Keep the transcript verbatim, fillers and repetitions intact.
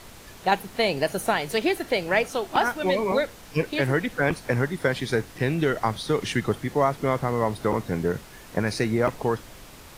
That's the thing. That's a sign. So here's the thing, right? So us women, well, well, we're... In her defense, in her defense, she said, Tinder, I'm still... Because people ask me all the time if I'm still on Tinder. And I say, yeah, of course.